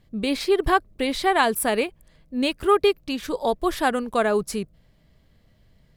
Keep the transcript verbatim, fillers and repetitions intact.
বেশিরভাগ pressure আলসারে necrotic tissue অপসারণ করা উচিত।